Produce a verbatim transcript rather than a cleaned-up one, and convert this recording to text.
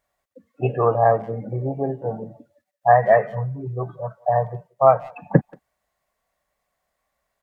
It would have been illegal to me had I only looked up as it passed.